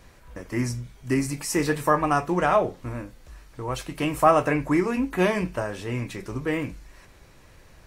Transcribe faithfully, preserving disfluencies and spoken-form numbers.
É, desde, desde que seja de forma natural. Eu acho que quem fala tranquilo encanta a gente, tudo bem.